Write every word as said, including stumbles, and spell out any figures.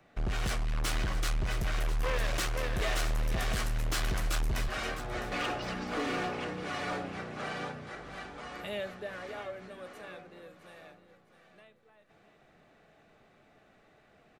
Hands down, y'all already know what time it is, man.